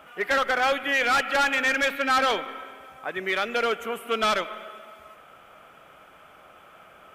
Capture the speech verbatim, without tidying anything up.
ఇక్కడ ఒక రాజీ రాజ్యాన్ని నిర్మిస్తున్నారు, అది మీరందరూ చూస్తున్నారు.